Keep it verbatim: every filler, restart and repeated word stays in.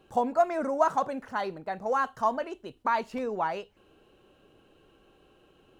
ผมก็ไม่รู้ว่าเขาเป็นใครเหมือนกันเพราะว่าเขาไม่ได้ติดป้ายชื่อไว้